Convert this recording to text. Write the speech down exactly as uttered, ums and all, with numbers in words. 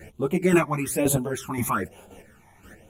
Look again at what he says in verse twenty-five.